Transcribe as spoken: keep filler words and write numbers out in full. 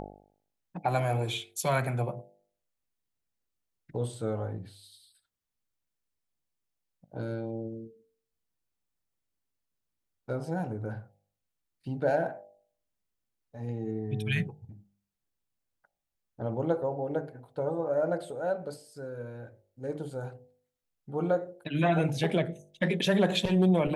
علم يا باشا، سؤالك انت بقى. بص يا ريس. آه، ده سهل ده. في بقى. بتقول آه، ايه؟ انا بقول لك اهو بقول لك كنت اسالك سؤال بس آه، لقيته سهل. بقول لك لا ده انت شكلك شكلك شكلك شايل مني ولا